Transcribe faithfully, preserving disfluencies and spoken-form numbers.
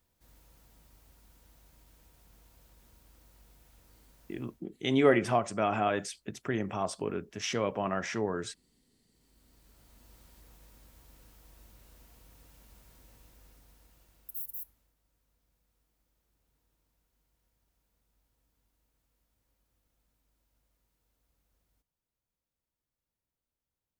And you already talked about how it's it's pretty impossible to, to show up on our shores.